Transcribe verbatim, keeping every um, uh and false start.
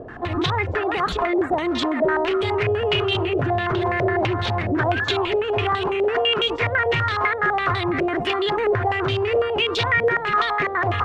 माटी दाखन जुदा करी जाना मचही रही जाना दिल करी जाना।